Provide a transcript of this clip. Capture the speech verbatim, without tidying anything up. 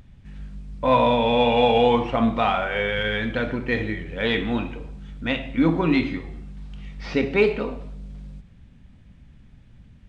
Oh, Sampa, está tu te lì, è molto. Ma io conosco. Sepeto